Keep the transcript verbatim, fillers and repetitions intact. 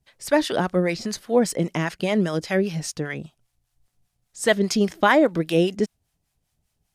Special Operations Force in Afghan Military History. seventeenth Fire Brigade